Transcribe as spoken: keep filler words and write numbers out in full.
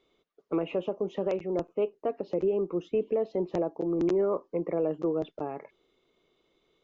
Amb això s'aconsegueix un efecte que seria impossible sense la comunió entre les dues parts.